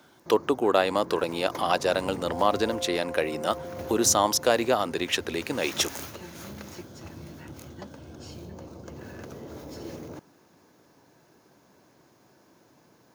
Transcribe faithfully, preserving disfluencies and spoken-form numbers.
തൊട്ടുകൂടായ്മ തുടങ്ങിയ ആചാരങ്ങൾ നിർമ്മാർജ്ജനം ചെയ്യാൻ കഴിയുന്ന ഒരു സാംസ്കാരിക അന്തരീക്ഷത്തിലേക്ക് നയിച്ചു.